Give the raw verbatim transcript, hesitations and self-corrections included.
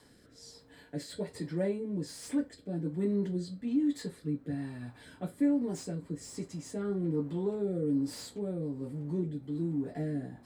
I sweated rain, was slicked by the wind, was beautifully bare. I filled myself with city sound, the blur and swirl of good blue air.